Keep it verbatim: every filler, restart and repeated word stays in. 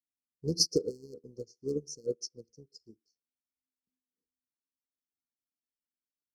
Nutzte er in der früheren Zeit nach dem Krieg.